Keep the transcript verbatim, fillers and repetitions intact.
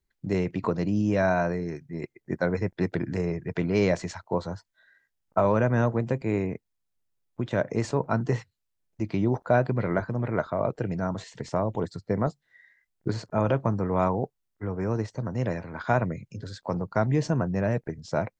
de piconería, de, de, de tal vez de, de pe- de- de peleas y esas cosas. Ahora me he dado cuenta que, pucha, eso antes de que yo buscaba que me relaje, no me relajaba, terminaba más estresado por estos temas. Entonces, ahora cuando lo hago, lo veo de esta manera, de relajarme. Entonces, cuando cambio esa manera de pensar,